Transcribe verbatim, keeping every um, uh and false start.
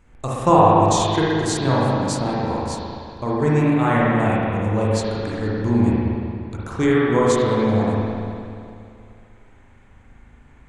A thaw which stripped the snow from the sidewalks. A ringing iron night when the lakes could be heard booming. A clear, roistering morning.